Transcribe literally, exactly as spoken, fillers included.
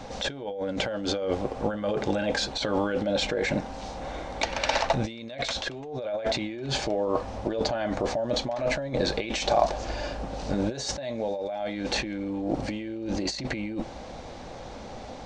tool in terms of remote Linux server administration. The next tool that I like to use for real-time performance monitoring is H top. This thing will allow you to view the C P U